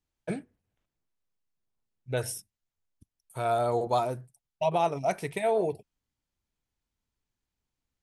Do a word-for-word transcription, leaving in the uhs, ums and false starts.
بس ف- وبعد طبعا الاكل كده.